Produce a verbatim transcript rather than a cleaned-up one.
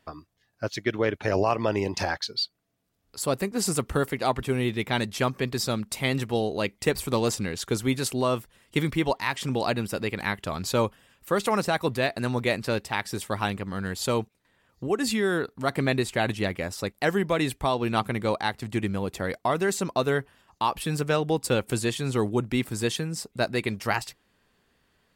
Um, that's a good way to pay a lot of money in taxes. So I think this is a perfect opportunity to kind of jump into some tangible like tips for the listeners, because we just love giving people actionable items that they can act on. So first I want to tackle debt, and then we'll get into taxes for high-income earners. So what is your recommended strategy, I guess? Like, everybody's probably not going to go active duty military. Are there some other options available to physicians or would-be physicians that they can drastically?